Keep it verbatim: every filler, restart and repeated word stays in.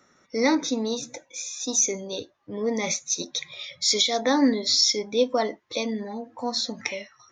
Intimiste, si ce n'est monastique, ce jardin ne se dévoile pleinement qu'en son cœur.